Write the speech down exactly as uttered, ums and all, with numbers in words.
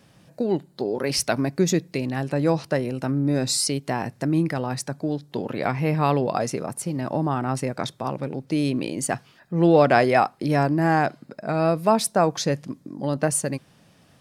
kulttuurista. Me kysyttiin näiltä johtajilta myös sitä, että minkälaista kulttuuria he haluaisivat sinne omaan asiakaspalvelutiimiinsä luoda. Ja, ja nämä vastaukset, mulla on tässä niin